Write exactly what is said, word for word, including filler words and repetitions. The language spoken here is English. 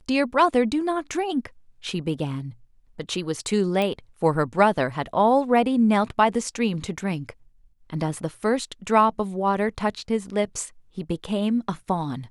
"Dear brother, do not drink," she began. But she was too late, for her brother had already knelt by the stream to drink. And as the first drop of water touched his lips, he became a fawn.